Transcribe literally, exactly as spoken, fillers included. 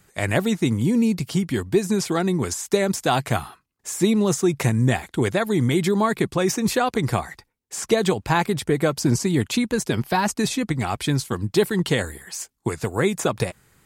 and everything you need to keep your business running with Stamps dot com. Seamlessly connect with every major marketplace and shopping cart. Schedule package pickups and see your cheapest and fastest shipping options from different carriers with the rates up to